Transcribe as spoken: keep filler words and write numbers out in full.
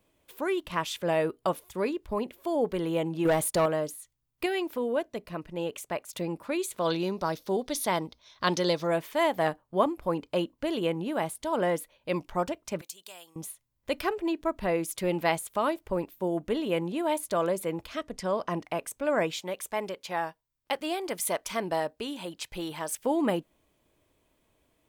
free cash flow of three point four billion U S dollars. Going forward, the company expects to increase volume by four percent and deliver a further one point eight billion U S dollars in productivity gains. The company proposed to invest five point four billion U S dollars in capital and exploration expenditure. At the end of September, B H P has four major